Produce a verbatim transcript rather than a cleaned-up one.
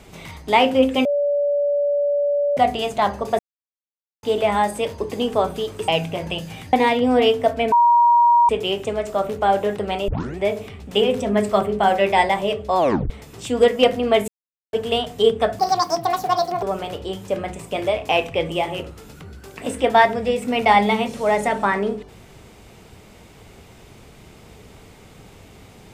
Light weight का test आपको पसंद के लिहाज से उतनी कॉफ़ी ऐड करते हैं। बना रही हूँ और एक कप में से डेढ़ चम्मच कॉफ़ी पाउडर, तो मैंने अंदर डेढ़ चम्मच कॉफ़ी पाउडर डाला है। और शुगर भी अपनी मर्जी लें, एक कप के लिए मैं एक चम्मच शुगर लेती हूँ, तो वो मैंने एक चम्मच इसके अंदर ऐड कर दिया है। इसके बाद मुझे इसमें डालना है थोड़ा सा पानी।